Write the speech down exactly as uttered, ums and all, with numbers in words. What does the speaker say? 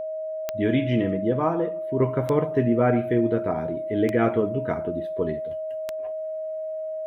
Di origine medievale, fu roccaforte di vari feudatari e legato al Ducato di Spoleto.